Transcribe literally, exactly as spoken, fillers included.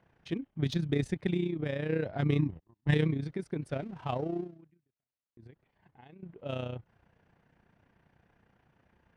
which is basically where, I mean, where your music is concerned. How would you define music? And uh,